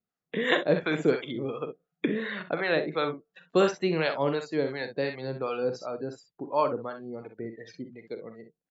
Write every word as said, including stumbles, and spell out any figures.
I feel so evil. I mean, like, if I'm first thing, right, honestly, I mean, a ten million dollars, I'll just put all the money on the bed and sleep naked on it.